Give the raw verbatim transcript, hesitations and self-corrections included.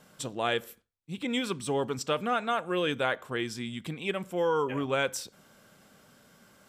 to life. He can use absorb and stuff. Not not really that crazy. You can eat him for yeah. roulette.